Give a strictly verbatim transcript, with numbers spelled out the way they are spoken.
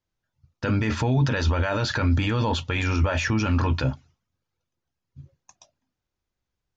També fou tres vegades campió dels Països Baixos en ruta.